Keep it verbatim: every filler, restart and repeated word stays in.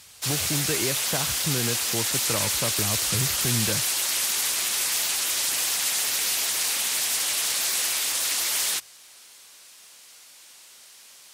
wo Kunden erst sechs Monate vor Vertragsablauf künden können.